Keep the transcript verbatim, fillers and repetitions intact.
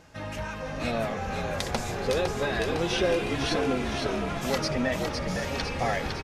Uh, so that's that. Let's show you something, what's connected. What's connected. All right.